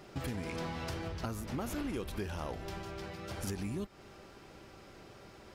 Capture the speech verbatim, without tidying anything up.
אז מה זה להיות דהאו? זה להיות